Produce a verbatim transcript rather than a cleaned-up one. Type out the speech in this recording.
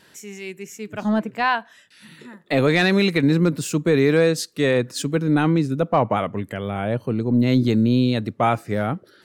συζήτηση, πραγματικά. Εγώ, για να είμαι ειλικρινής, με τους σούπερ ήρωες και τις σούπερ δυνάμεις δεν τα πάω πάρα πολύ καλά. Έχω λίγο μια εγγενή αντιπάθεια.